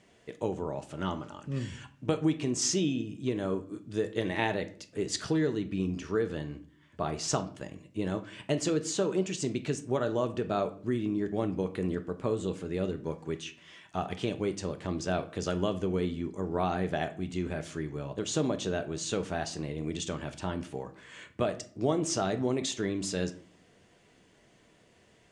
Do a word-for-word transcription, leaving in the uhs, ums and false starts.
overall phenomenon. Mm. But we can see, you know, that an addict is clearly being driven by something, you know? And so it's so interesting because what I loved about reading your one book and your proposal for the other book, which uh, I can't wait till it comes out because I love the way you arrive at we do have free will. There's so much of that was so fascinating we just don't have time for. But one side, one extreme says,